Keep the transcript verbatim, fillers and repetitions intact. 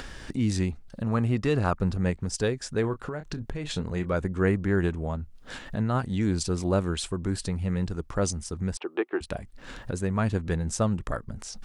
easy, and when he did happen to make mistakes, they were corrected patiently by the gray-bearded one, and not used as levers for boosting him into the presence of Mister Bickersdyke, as they might have been in some departments.